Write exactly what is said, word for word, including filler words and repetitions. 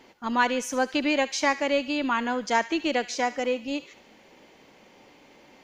हमारी स्व की भी रक्षा करेगी, मानव जाति की रक्षा करेगी।